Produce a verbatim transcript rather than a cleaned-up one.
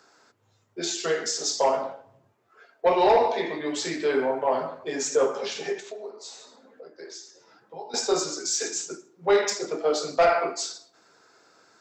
This straightens the spine. What a lot of people you'll see do online is they'll push the hip forwards like this. But what this does is it sits the weight of the person backwards.